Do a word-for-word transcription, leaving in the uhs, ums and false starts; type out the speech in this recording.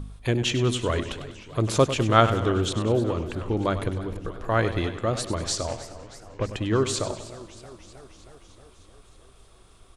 And she was right. On such a matter there is no one to whom I can with propriety address myself, but to yourself.